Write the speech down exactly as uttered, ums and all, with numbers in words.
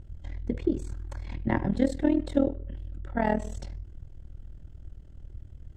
the piece. Now I'm just going to press